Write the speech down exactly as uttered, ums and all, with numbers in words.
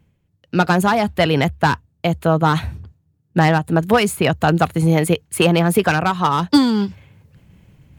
mä kanssa ajattelin, että, että tota, mä en välttämättä voisi sijoittaa, että mä tarvitsin siihen, siihen ihan sikana rahaa. Mm.